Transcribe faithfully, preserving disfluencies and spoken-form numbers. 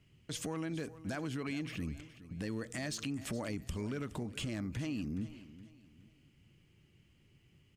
For Linda, that was really interesting. They were asking for a political campaign